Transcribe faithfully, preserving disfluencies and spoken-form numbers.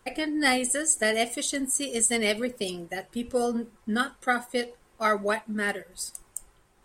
Recognizes that efficiency isn't everything, that people, not profit, are what matters.